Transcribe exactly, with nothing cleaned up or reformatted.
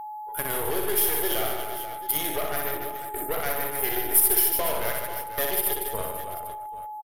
Eine römische Villa, die über einem, über einem hellenistischen Bauwerk errichtet worden war.